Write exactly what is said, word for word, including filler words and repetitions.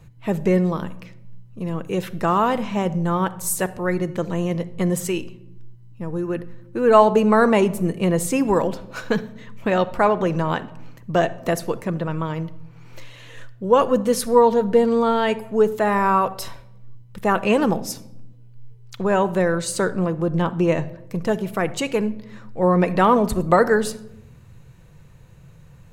have been like, you know, if God had not separated the land and the sea. You know, we would we would all be mermaids in, in a sea world. Well, probably not, but that's what came to my mind. What would this world have been like without without animals? Well, there certainly would not be a Kentucky Fried Chicken or a McDonald's with burgers.